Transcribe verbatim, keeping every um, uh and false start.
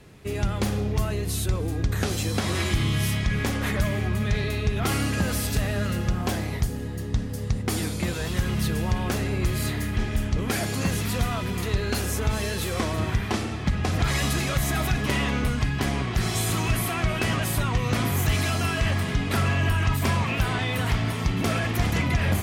I'm wired, so could you please help me understand why you've given in to all these reckless dark desires? You're talking to yourself again, suicidal in the soul. Think about it, cut it out of phone line. Will it take to get it?